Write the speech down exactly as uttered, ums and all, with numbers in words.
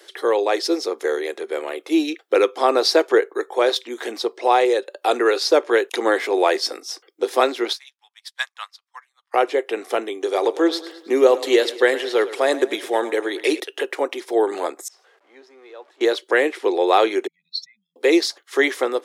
curl license, a variant of M I T, but upon a separate request, you can supply it under a separate commercial license. The funds received will be spent on supporting the project and funding developers. New L T S branches are planned to be formed every eight to twenty-four months. Using the L T S branch will allow you to get a stable base free from the